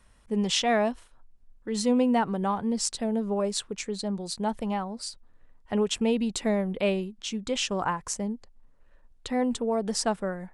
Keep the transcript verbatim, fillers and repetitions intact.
Then the sheriff, resuming that monotonous tone of voice which resembles nothing else, and which may be termed a judicial accent, turned toward the sufferer.